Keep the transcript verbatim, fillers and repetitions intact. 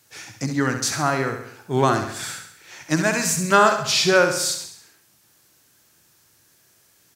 in your entire life. And that is not just